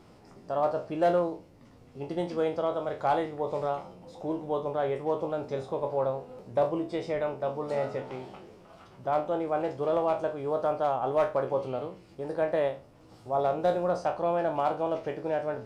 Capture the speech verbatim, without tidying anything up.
తర్వాత పిల్లలు ఇంటి నుంచి పోయిన తర్వాత మరి కాలేజీకి పోతుండ్రా, స్కూల్కి పోతుండ్రా, ఎటు పోతుండ్రని తెలుసుకోకపోవడం, డబ్బులు ఇచ్చేసేయడం, డబ్బులు అని చెప్పి దాంతో ఇవన్నీ దురలవాట్లకు యువత అంతా అలవాటు పడిపోతున్నారు. ఎందుకంటే వాళ్ళందరినీ కూడా సక్రమమైన మార్గంలో పెట్టుకునేటువంటి